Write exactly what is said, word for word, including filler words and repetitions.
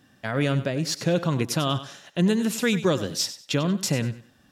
Gary on bass, Kirk on guitar, and then the three brothers, John, Tim,